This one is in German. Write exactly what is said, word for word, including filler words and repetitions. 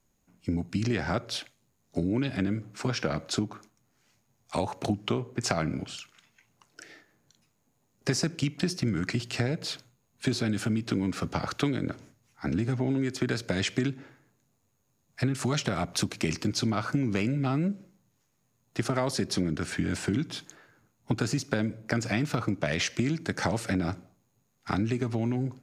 Immobilie hat, ohne einen Vorsteuerabzug auch brutto bezahlen muss. Deshalb gibt es die Möglichkeit, für so eine Vermietung und Verpachtung, eine Anliegerwohnung jetzt wieder als Beispiel, einen Vorsteuerabzug geltend zu machen, wenn man die Voraussetzungen dafür erfüllt. Und das ist beim ganz einfachen Beispiel, der Kauf einer Anliegerwohnung